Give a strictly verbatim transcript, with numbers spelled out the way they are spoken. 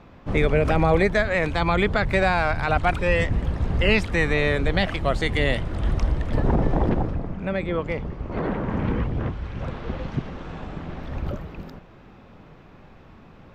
Digo, pero Tamaulipas, en Tamaulipas queda a la parte este de, de México, así que no me equivoqué.